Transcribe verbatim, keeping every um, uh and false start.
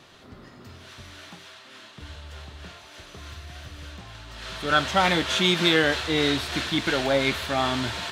So what I'm trying to achieve here is to keep it away from